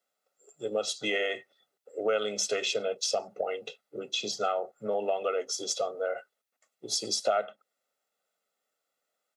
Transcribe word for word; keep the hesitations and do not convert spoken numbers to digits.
there must be a whaling station at some point, which is now no longer exist on there. You see, start